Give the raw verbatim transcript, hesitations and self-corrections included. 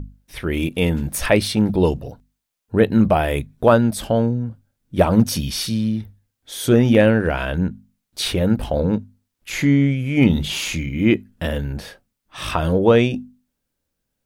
three in Caixin Global, written by Guan Cong, Yang Jixi, Sun Yanran, Qian Tong, Qu Yunxu, and Han Wei.